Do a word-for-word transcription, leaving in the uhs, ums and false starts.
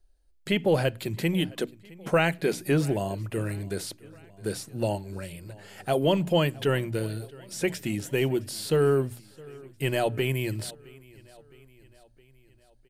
people had continued to practice Islam during this this long reign. At one point during the sixties, they would serve in Albanian